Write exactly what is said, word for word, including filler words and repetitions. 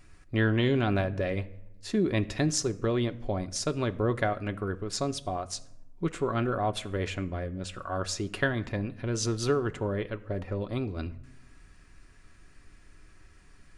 Near noon on that day, two intensely brilliant points suddenly broke out in a group of sunspots, which were under observation by Mister R C Carrington at his observatory at Red Hill, England.